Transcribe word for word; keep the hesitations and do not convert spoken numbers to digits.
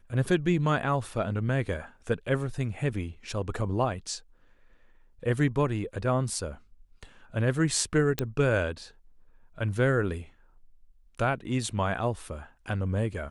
And if it be my Alpha and Omega, that everything heavy shall become light, every body a dancer, and every spirit a bird, and verily, that is my Alpha and Omega.